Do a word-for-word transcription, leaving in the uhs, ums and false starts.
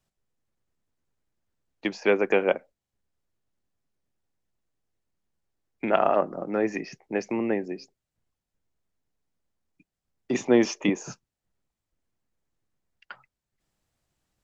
Tipo, se estiveres a carregar. Não, não, não existe. Neste mundo não existe. Isso não existisse.